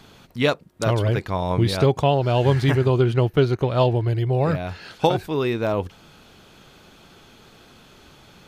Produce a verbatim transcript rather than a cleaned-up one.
Yep, that's right. What they call them. We yeah. still call them albums, even though there's no physical album anymore. Yeah, hopefully that'll